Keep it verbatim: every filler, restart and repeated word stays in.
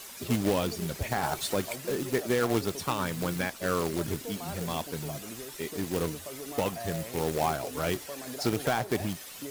he was in the past. Like, th there was a time when that error would have eaten him up and it, it would have bugged him for a while, right? So the fact that he